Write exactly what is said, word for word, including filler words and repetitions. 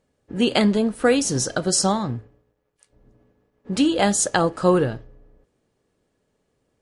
The ending phrases of a song. D S L Coda.